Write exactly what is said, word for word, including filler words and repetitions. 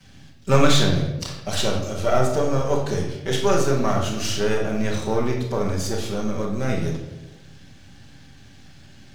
לא משנה. עכשיו, ואז אתה אומר, אוקיי, יש פה איזה משהו שאני יכול להתפרנס יפה מאוד מהידע.